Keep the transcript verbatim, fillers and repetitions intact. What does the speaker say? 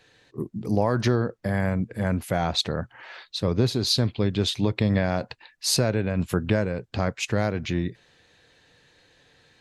larger and and faster. So this is simply just looking at set it and forget it type strategy.